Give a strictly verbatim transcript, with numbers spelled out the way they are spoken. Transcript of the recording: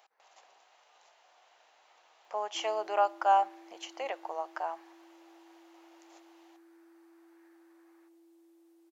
Получила дурака и четыре кулака.